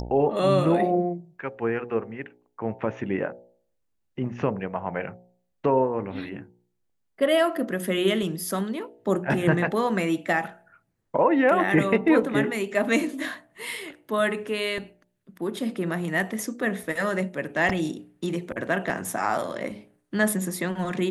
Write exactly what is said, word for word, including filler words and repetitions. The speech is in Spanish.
O Ay, nunca poder dormir con facilidad. Insomnio más o menos. Todos los días. creo que preferiría el insomnio porque me puedo medicar. Oh, ya, ok, Claro, puedo ok. tomar medicamentos porque, pucha, es que imagínate, es súper feo despertar y, y despertar cansado, es una sensación horrible.